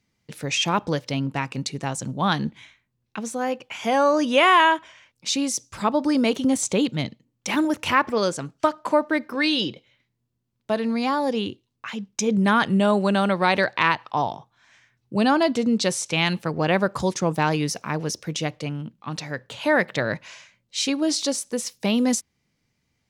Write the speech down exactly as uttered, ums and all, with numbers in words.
for shoplifting back in two thousand one, I was like, hell yeah, she's probably making a statement. Down with capitalism, fuck corporate greed. But in reality, I did not know Winona Ryder at all. Winona didn't just stand for whatever cultural values I was projecting onto her character. She was just this famous